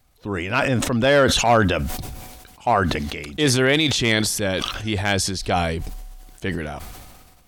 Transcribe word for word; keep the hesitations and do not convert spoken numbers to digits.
three. And, I, and from there, it's hard to hard to gauge. Is there any chance that he has this guy figured out?